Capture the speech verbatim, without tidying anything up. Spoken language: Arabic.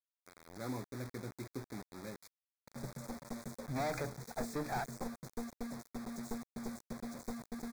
زي ما قلت لك كده التيك توك ما خلاش اه كانت حسيتها احسن.